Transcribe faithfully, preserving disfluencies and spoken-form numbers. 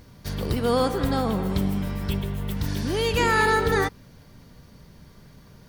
We both know it. We got